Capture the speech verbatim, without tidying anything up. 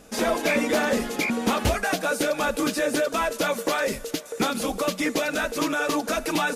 Hapo daka sema tucheze butterfly. Na mzuko kipanda tunaruka kima